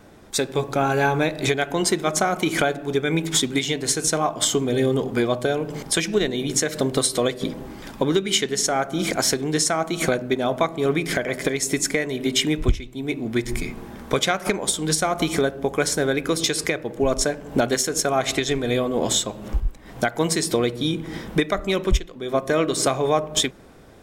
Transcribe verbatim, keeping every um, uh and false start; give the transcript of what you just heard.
Předpokládáme, že na konci dvacátých let budeme mít přibližně deset celá osm milionů obyvatel, což bude nejvíce v tomto století. Období šedesátých a sedmdesátých let by naopak mělo být charakteristické největšími početními úbytky. Počátkem osmdesátých let poklesne velikost české populace na deset celá čtyři milionů osob. Na konci století by pak měl počet obyvatel dosahovat při